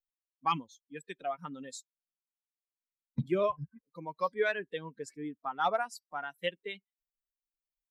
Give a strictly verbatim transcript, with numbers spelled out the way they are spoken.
Vamos, yo estoy trabajando en eso. Yo, como copywriter, tengo que escribir palabras para hacerte